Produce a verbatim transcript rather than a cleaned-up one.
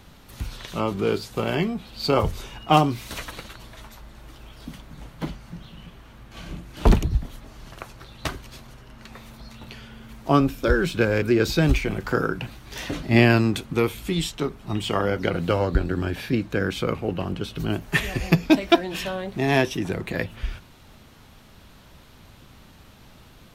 of this thing. So, um, on Thursday, the Ascension occurred, and the feast of, I'm sorry, I've got a dog under my feet there, so hold on just a minute. Yeah, take her inside. Yeah, she's okay.